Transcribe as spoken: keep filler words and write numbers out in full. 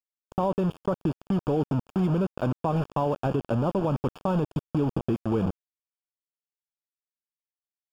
Cao then struck his two goals in three minutes and Fang Hao added another one for China to seal the big win.